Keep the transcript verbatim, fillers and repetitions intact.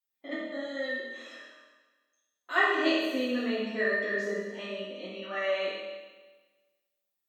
And I hate seeing the main characters in pain anyway.